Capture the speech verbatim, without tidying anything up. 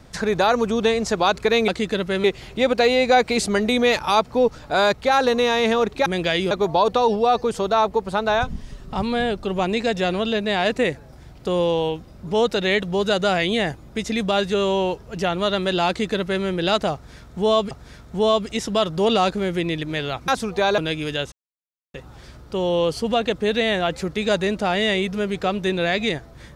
खरीदार मौजूद हैं, इनसे बात करेंगे। हकीकत रुपए में ये बताइएगा कि इस मंडी में आपको आ, क्या लेने आए हैं और क्या महंगाई, कोई भाव हुआ, कोई सौदा आपको पसंद आया? हम कुर्बानी का जानवर लेने आए थे तो बहुत रेट बहुत ज़्यादा हाई हैं। पिछली बार जो जानवर हमें लाख एक रुपये में मिला था वो अब वो अब इस बार दो लाख में भी नहीं मिल रहा, क्या सूरत हाल होने की वजह से। तो सुबह के फिर रहे हैं, आज छुट्टी का दिन था, आए हैं, ईद में भी कम दिन रह गए हैं,